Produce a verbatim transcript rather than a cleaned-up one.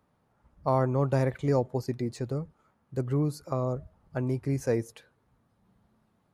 are not directly opposite each other, the grooves are unequally sized.